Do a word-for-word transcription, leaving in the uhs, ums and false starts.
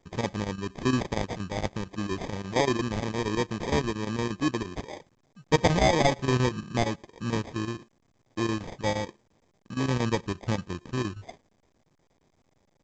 company on your two functions offense to this one. Rather than have another representative and another people to the job. But the high likelihood, Mike, Mister, is that you're going to end up with temper too.